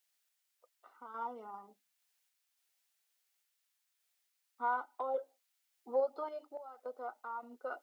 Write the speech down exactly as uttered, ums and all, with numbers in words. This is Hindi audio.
हाँ यार। हाँ और वो तो एक वो आता था आम का,